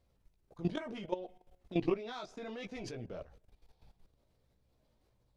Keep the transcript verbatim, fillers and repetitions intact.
Computer people, including us, didn't make things any better.